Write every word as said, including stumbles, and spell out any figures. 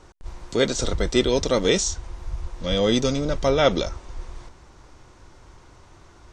¿Puedes repetir otra vez? No he oído ni una palabra.